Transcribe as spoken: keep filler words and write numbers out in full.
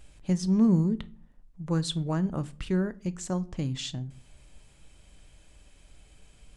His mood was one of pure exaltation.